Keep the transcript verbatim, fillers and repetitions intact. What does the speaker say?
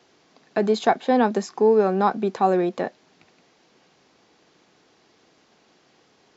A disruption of the school will not be tolerated